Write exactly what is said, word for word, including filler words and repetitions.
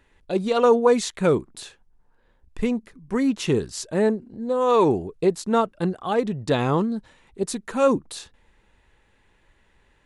a yellow waistcoat, pink breeches, and no, it's not an eiderdown, it's a coat.